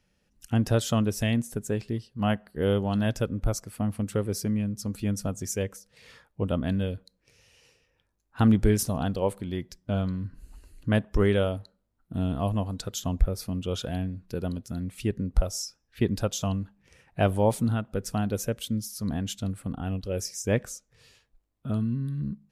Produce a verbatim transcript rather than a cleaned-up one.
Ein Touchdown der Saints tatsächlich. Mike äh, Barnett hat einen Pass gefangen von Trevor Siemian zum vierundzwanzig sechs und am Ende haben die Bills noch einen draufgelegt. Ähm, Matt Breida, äh, auch noch ein Touchdown-Pass von Josh Allen, der damit seinen vierten Pass, vierten Touchdown erworfen hat bei zwei Interceptions zum Endstand von einunddreißig sechs. Ähm,